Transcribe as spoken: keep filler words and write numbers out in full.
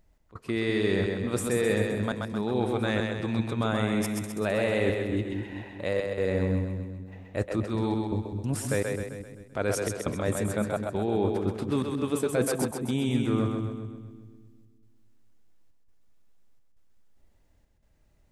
Porque quando você é mais novo, né? É tudo muito mais leve, é, é tudo, não sei, parece que é mais encantador, tudo, tudo, tudo você está descobrindo.